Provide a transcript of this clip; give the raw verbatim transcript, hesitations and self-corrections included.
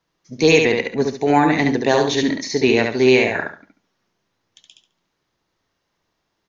David was born in the Belgian city of Lier.